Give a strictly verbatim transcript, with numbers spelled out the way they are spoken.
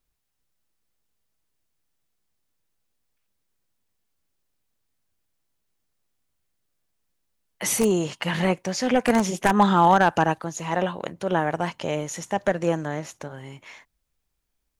Sí, correcto. Eso es lo que necesitamos ahora para aconsejar a la juventud. La verdad es que se está perdiendo esto de